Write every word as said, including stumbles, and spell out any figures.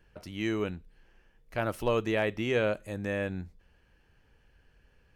to you and kind of flowed the idea, and then